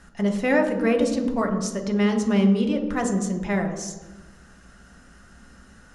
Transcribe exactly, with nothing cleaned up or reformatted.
An affair of the greatest importance that demands my immediate presence in Paris.